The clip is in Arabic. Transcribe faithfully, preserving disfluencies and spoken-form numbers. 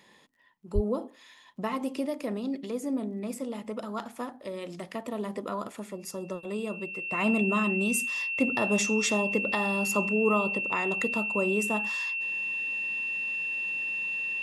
جوه. بعد كده كمان لازم الناس اللي هتبقى واقفة، آه، الدكاترة اللي هتبقى واقفة في الصيدلية بتتعامل مع الناس، تبقى بشوشة، تبقى صبورة، تبقى علاقتها كويسة.